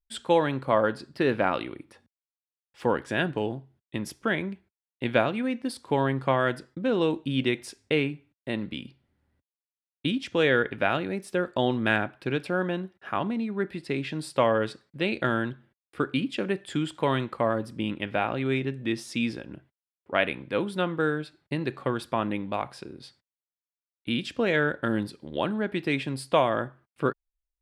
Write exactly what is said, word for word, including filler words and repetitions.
scoring cards to evaluate. For example, in Spring, evaluate the scoring cards below edicts A and B. Each player evaluates their own map to determine how many reputation stars they earn for each of the two scoring cards being evaluated this season, writing those numbers in the corresponding boxes. Each player earns one reputation star for